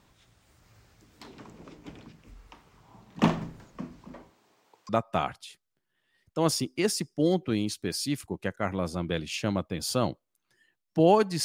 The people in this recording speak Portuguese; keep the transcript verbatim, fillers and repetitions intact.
Da tarde. Então, assim, esse ponto em específico que a Carla Zambelli chama atenção, pode